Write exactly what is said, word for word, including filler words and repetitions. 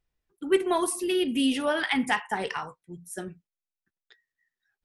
with mostly visual and tactile outputs.